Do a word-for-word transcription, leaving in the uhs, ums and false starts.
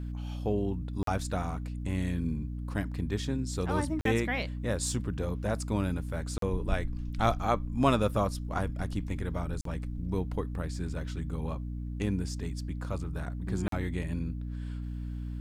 hold livestock in cramped conditions. So those oh, I think big, that's great. Yeah, super dope. That's going in effect. So like, I, I, one of the thoughts I, I keep thinking about is like, will pork prices actually go up in the States because of that? Because mm-hmm. now you're getting